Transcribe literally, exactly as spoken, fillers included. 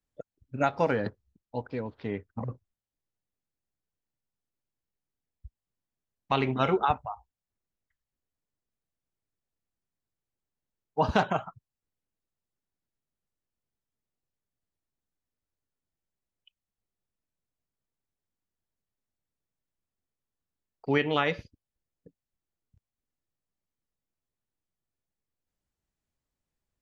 Drakor ya? Oke, oke. Paling baru apa? Wah, Queen Life.